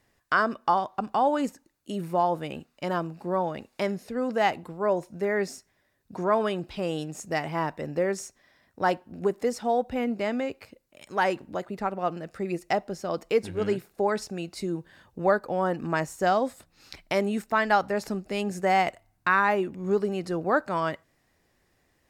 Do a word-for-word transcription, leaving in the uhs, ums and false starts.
I'm all, I'm always evolving and I'm growing. And through that growth, there's growing pains that happen. There's like with this whole pandemic, like like we talked about in the previous episodes, it's mm-hmm. really forced me to work on myself. And you find out there's some things that I really need to work on.